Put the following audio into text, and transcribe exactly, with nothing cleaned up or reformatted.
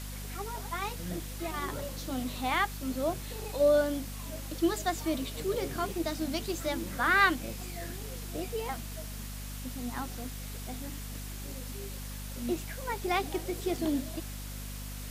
Aber bald ist ja schon Herbst und so und ich muss was für die Schule kaufen, das so wirklich sehr warm ist. Seht ihr? Das ist ja auch so. Ich guck mal, vielleicht gibt es hier so ein